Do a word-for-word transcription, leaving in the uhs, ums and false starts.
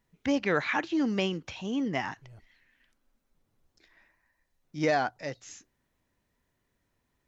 bigger. How do you maintain that? Yeah, yeah it's